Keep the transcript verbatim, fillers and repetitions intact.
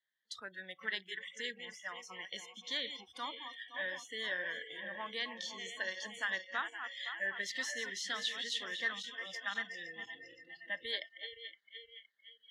de mes collègues députés où on s'est ensemble expliqué, et pourtant euh, c'est euh, une rengaine qui, qui ne s'arrête pas, euh, parce que c'est aussi un sujet sur lequel on, on se permet de, de taper